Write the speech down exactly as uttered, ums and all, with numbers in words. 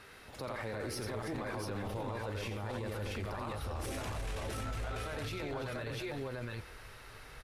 طرح رئيس الحكومة حول المفاوضات الاجتماعية في القطاع الخاص. الخارجية ولا ملكية ولا ملكية